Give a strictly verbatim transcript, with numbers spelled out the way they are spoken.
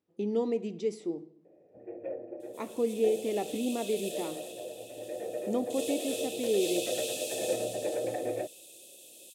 In nome di Gesù, accogliete la prima verità. Non potete sapere